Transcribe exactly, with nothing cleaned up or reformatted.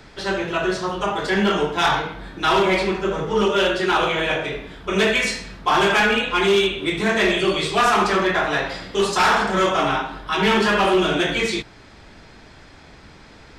कशा घेतला तरी सुद्धा प्रचंड मोठा आहे. नाव घ्यायची म्हटलं तर भरपूर लोकांची नाव घ्यावी लागते, पण नक्कीच पालकांनी आणि विद्यार्थ्यांनी जो विश्वास आमच्यावर टाकलाय तो सार्थ ठरवताना आम्ही आमच्या बाजूने नक्कीच